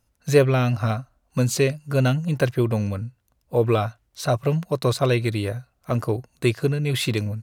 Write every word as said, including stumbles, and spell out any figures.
जेब्ला आंहा मोनसे गोनां इन्टारभिउ दंमोन, अब्ला साफ्रोम अट' सालायगिरिया आंखौ दैखोनो नेवसिदोंमोन।